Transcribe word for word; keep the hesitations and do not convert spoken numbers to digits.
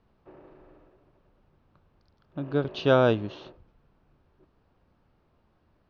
огорчаюсь